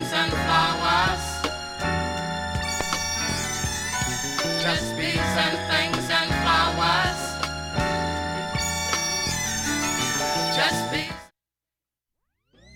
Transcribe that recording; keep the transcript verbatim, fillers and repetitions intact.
and flowers, just bees and things and flowers, just bees.